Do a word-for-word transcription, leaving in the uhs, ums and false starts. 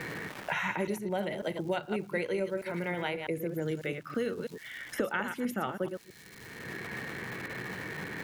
I just love it. Like, what we've greatly overcome in our life is a really big clue. So ask yourself, like,